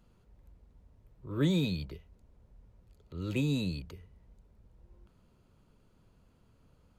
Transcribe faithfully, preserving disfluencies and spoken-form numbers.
read, lead.